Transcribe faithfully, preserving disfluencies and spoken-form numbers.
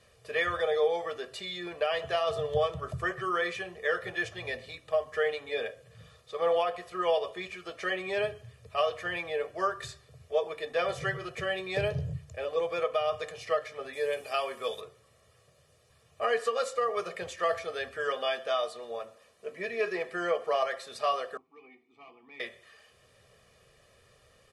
Today we're going to go over the T U nine thousand one refrigeration, air conditioning, and heat pump training unit. So I'm going to walk you through all the features of the training unit, how the training unit works, what we can demonstrate with the training unit, and a little bit about the construction of the unit and how we build it. Alright, so let's start with the construction of the Imperial nine thousand one. The beauty of the Imperial products is how they're really is how they're made.